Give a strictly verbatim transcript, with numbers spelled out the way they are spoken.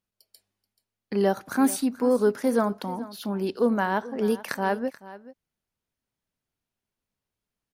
Leurs principaux représentants sont les homards, les crabes,